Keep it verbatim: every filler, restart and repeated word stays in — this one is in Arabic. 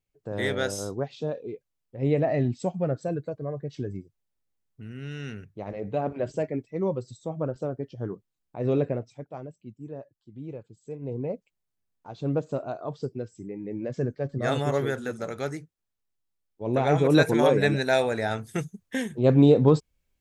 ليه آه، بس؟ وحشه. هي لا، الصحبه نفسها اللي طلعت معاها ما كانتش لذيذه. امم. يعني الدهب نفسها كانت حلوه، بس الصحبه نفسها ما كانتش حلوه. عايز اقول لك انا اتصاحبت على ناس كتيره كبيره في السن هناك، عشان بس أ- ابسط نفسي، لان الناس اللي طلعت معاها يا ما نهار كانتش ابيض لذيذه خالص. للدرجه دي؟ والله طب يا عايز عم اقول لك طلعت معاهم والله ليه من يعني. الاول يا عم؟ يا ابني بص،